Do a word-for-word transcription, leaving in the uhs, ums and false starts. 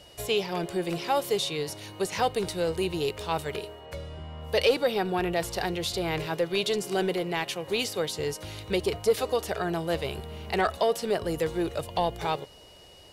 See how improving health issues was helping to alleviate poverty. But Abraham wanted us to understand how the region's limited natural resources make it difficult to earn a living and are ultimately the root of all problems.